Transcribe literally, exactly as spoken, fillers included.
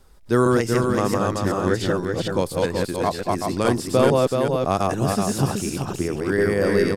The replacing Mama, of course, is Lone Spell, and also this hockey could be a really